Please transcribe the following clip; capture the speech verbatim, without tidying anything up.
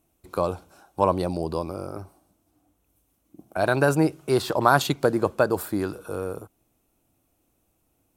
valamilyen módon ö, elrendezni, és a másik pedig a pedofil ö,